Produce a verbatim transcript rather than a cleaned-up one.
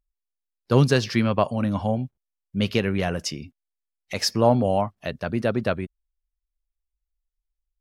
Don't just dream about owning a home, make it a reality. Explore more at w w w